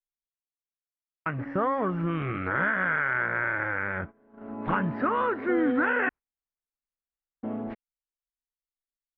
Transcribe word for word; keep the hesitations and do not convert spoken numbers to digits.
Franzosen, äh. Franzosen, äh.